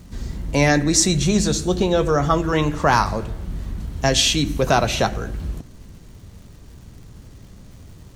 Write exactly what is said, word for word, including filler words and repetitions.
And we see Jesus looking over a hungering crowd as sheep without a shepherd.